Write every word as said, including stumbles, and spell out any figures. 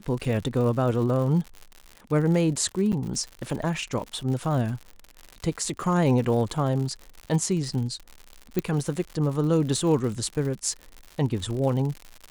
doubtful care to go about alone, where a maid screams if an ash drops from the fire, takes to crying at all times and seasons, becomes the victim of a low disorder of the spirits, and gives warning